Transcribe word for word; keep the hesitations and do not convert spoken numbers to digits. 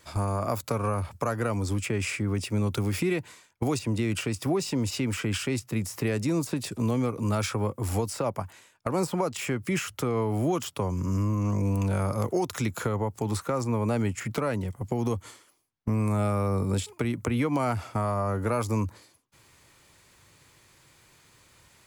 автор программы, звучащей в эти минуты в эфире. восемь девятьсот шестьдесят восемь семьсот шестьдесят шесть тридцать три одиннадцать, номер нашего WhatsApp. Армен Асмабатович пишет вот что. Отклик по поводу сказанного нами чуть ранее, по поводу значит, при, приема граждан